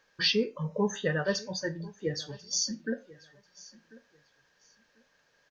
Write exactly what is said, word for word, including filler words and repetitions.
Moshe en confia la responsabilité à son disciple,